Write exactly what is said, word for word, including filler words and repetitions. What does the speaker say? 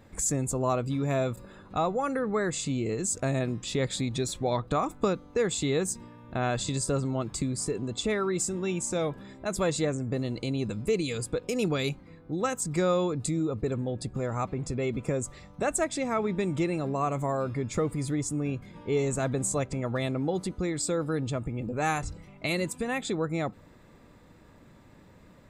since a lot of you have uh, wondered where she is, and she actually just walked off, but there she is. Uh, she just doesn't want to sit in the chair recently, so that's why she hasn't been in any of the videos. But anyway, let's go do a bit of multiplayer hopping today, because that's actually how we've been getting a lot of our good trophies recently, is I've been selecting a random multiplayer server and jumping into that, and it's been actually working out